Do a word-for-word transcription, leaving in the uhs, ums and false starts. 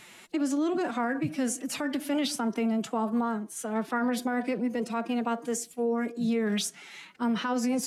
It was a little bit hard because it's hard to finish something in twelve months. Our farmers market, we've been talking about this for years. Um, housing